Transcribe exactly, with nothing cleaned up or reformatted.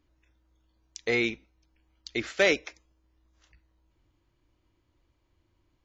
a a fake